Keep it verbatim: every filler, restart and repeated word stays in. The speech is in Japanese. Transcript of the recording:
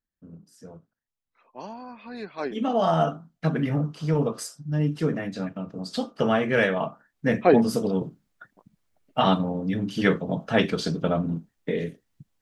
んですよ。ああ、はいはい。今は多分日本企業がそんなに勢いないんじゃないかなと思います。ちょっと前ぐらいは、ね、はい。ほんとそこそ、あの、日本企業がもう退去してるから、えー